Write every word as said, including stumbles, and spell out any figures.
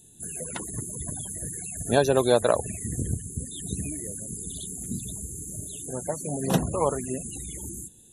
Mira, ya lo queda atrás. Acá se murió el motor, ¿eh?